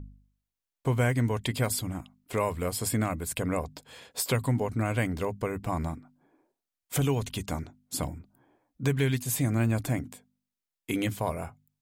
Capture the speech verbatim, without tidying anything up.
På vägen bort till kassorna för att avlösa sin arbetskamrat strök hon bort några regndroppar ur pannan. Förlåt, Kittan, sa hon. Det blev lite senare än jag tänkt. Ingen fara.